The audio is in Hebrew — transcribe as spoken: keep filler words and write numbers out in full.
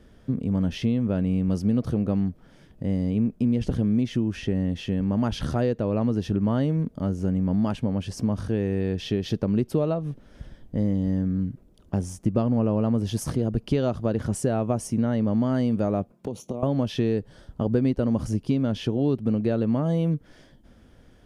עם אנשים, ואני מזמין אתכם גם, אם, אם יש לכם מישהו ש, שממש חי את העולם הזה של מים, אז אני ממש ממש אשמח ש, שתמליצו עליו. אז דיברנו על העולם הזה של שחייה בקרח ועל יחסי אהבה סיני עם המים ועל הפוסט-טראומה שהרבה מאיתנו מחזיקים מהשירות בנוגע למים.